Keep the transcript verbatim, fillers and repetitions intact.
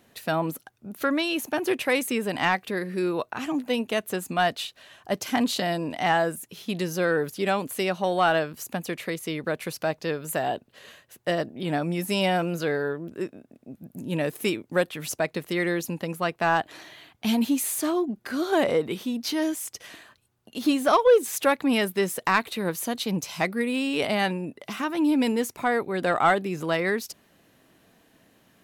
films. For me, Spencer Tracy is an actor who I don't think gets as much attention as he deserves. You don't see a whole lot of Spencer Tracy retrospectives at, at you know, museums or, you know, the- retrospective theaters and things like that. And he's so good. He just... He's always struck me as this actor of such integrity, and having him in this part where there are these layers